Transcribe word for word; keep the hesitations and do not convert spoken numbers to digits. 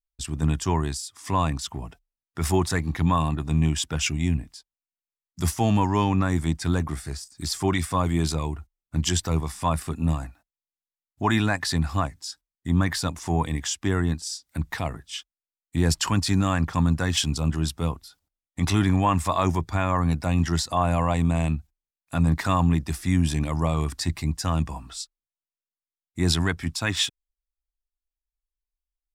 with the notorious Flying Squad before taking command of the new special unit. The former Royal Navy telegraphist is forty-five years old and just over five foot nine. What he lacks in height, he makes up for in experience and courage. He has twenty-nine commendations under his belt, including one for overpowering a dangerous I R A man and then calmly defusing a row of ticking time bombs. He has a reputation